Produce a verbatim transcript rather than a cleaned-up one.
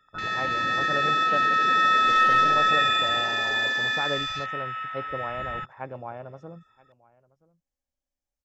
دي حاجة يعني مثلًا أنت بتستخدمه مثلًا ك كمساعدة ليك مثلًا في حتّة معيّنة أو في حاجة معيّنة مثلًا؟